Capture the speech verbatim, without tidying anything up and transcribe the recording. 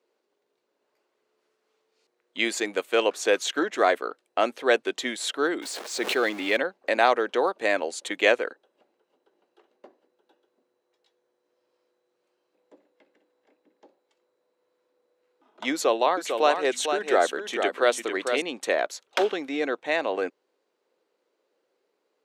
Using the Phillips head screwdriver, unthread the two screws, securing the inner and outer door panels together. Use a large Use a flathead large screwdriver, screwdriver to depress to the depress retaining tabs, holding the inner panel in.